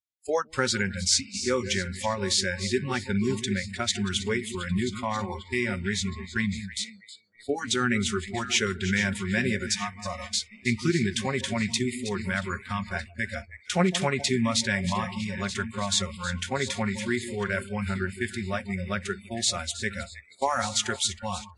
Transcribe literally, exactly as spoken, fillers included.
Ford president and C E O Jim Farley said he didn't like the move to make customers wait for a new car or pay unreasonable premiums. Ford's earnings report showed demand for many of its hot products, including the twenty twenty-two Ford Maverick compact pickup, twenty twenty-two Mustang Mach-E electric crossover, and twenty twenty-three Ford F one fifty Lightning electric full-size pickup, far outstripped supply.